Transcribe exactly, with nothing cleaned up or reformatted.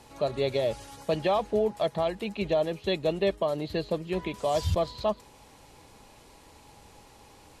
कर दिया गया है। पंजाब फूड अथॉरिटी की जानिब से गंदे पानी से सब्जियों की काश्त पर सख्त